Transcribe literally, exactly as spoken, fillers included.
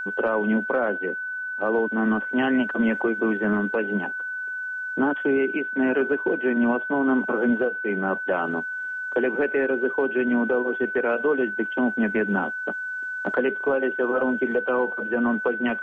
у траўні ў Празе галоўным натхняльнікам якой быў Зенон Пазняк. Нашыя існыя разыходжанні ў асноўным арганізацыйнага пляну. Калі б гэтыя разыходжанні ўдалося пераадолець, дык чаму б не аб'яднацца? А калі б склаліся варункі для таго, каб Зенон Пазняк